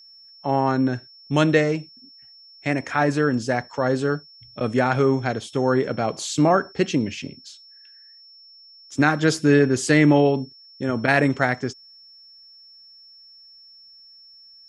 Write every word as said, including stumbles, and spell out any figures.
on Monday, Hannah Kaiser and Zach Kreiser of Yahoo had a story about smart pitching machines. It's not just the, the same old, you know, batting practice.